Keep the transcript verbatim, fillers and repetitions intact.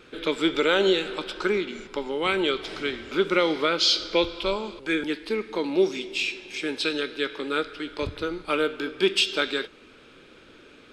To wybranie odkryli, powołanie odkryli. Wybrał was po to, by nie tylko mówić w święceniach diakonatu i potem, ale by być tak jak